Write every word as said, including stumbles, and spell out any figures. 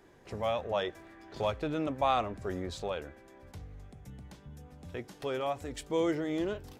ultraviolet light collected in the bottom for use later. Take the plate off the exposure unit.